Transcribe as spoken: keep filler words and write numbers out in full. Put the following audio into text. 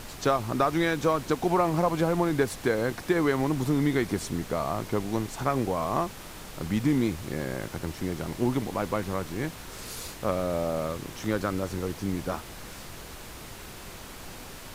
자, 나중에 저, 저 꼬부랑 할아버지 할머니 됐을 때 그때의 외모는 무슨 의미가 있겠습니까? 결국은 사랑과 믿음이 예, 가장 중요하지 않나. 오, 이게 뭐 말, 말 잘하지. 어, 중요하지 않나 생각이 듭니다.